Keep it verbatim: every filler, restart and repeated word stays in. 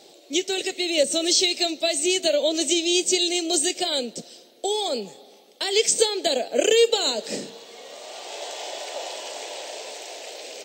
Не только певец, он еще и композитор, он удивительный музыкант. Он Александр Рыбак.